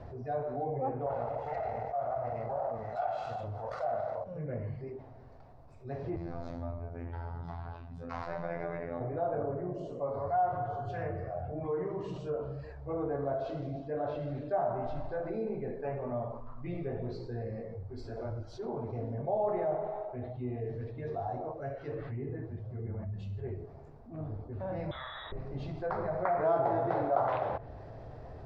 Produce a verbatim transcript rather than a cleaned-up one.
Questi uomini e donne fanno nei uomini lasciano importante, altrimenti le chiese non si mantengono. Sembra che vengono di là dello ius patronatus, c'è uno ius proprio della, della civiltà dei cittadini che tengono vive queste, queste tradizioni, che è memoria per chi è, per chi è laico, per chi è fede e per chi ovviamente ci crede. Perché i cittadini a